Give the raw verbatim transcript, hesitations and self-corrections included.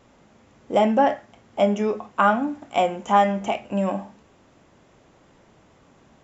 Lambert Andrew Ang and Tan Teck Neo